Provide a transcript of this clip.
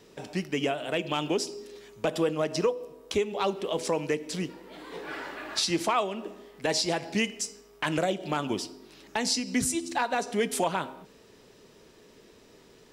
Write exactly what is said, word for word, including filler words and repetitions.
pick the ripe mangoes, but when Wanjiru came out of, from the tree, she found that she had picked unripe mangoes, and she beseeched others to wait for her.